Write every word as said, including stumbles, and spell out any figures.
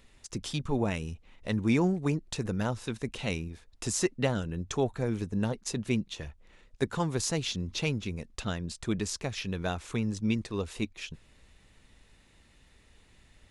to keep away, and we all went to the mouth of the cave to sit down and talk over the night's adventure, the conversation changing at times to a discussion of our friend's mental affection.